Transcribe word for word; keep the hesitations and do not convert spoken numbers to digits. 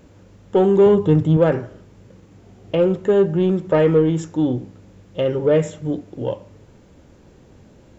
Punggol Twenty One, Anchor Green Primary School and Westwood Walk